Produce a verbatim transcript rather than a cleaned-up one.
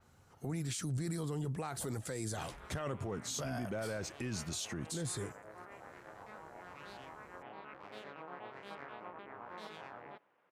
We need to shoot videos on your blocks finna phase out. Counterpoint, Smoothie Badass is the streets. Listen.